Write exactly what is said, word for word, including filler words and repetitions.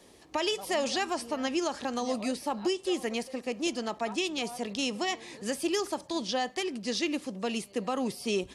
Полиция уже восстановила хронологию событий. За несколько дней до нападения Сергей В. заселился в тот же отель, где жили футболисты Боруссии.